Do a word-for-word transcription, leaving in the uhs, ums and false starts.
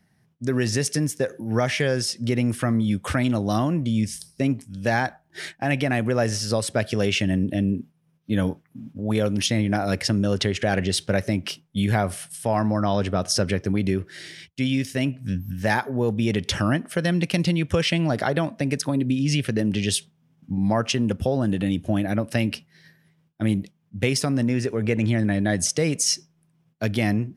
the resistance that Russia's getting from Ukraine alone, do you think that, and again, I realize this is all speculation and, and, you know, we understand you're not like some military strategist, but I think you have far more knowledge about the subject than we do. Do you think that will be a deterrent for them to continue pushing? Like, I don't think it's going to be easy for them to just march into Poland at any point. I don't think, I mean, based on the news that we're getting here in the United States, again,